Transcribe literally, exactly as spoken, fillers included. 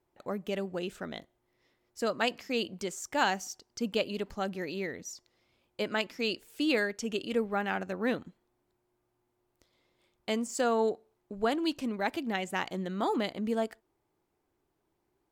or get away from it. So it might create disgust to get you to plug your ears. It might create fear to get you to run out of the room. And so when we can recognize that in the moment and be like,